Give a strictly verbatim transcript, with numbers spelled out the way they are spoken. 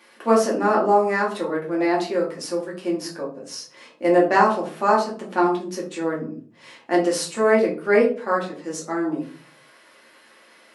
'Twas not long afterward when Antiochus overcame Scopas in a battle fought at the fountains of Jordan, and destroyed a great part of his army.